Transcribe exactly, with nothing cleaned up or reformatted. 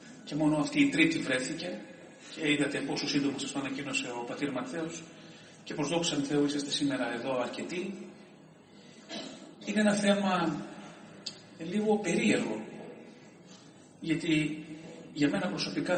Και μόνο αυτή η τρίτη βρέθηκε και είδατε πόσο σύντομα σας το ανακοίνωσε ο πατήρ Ματθαίος και προς δόξαν Θεού είσαστε σήμερα εδώ αρκετοί. Είναι ένα θέμα λίγο περίεργο, γιατί για μένα προσωπικά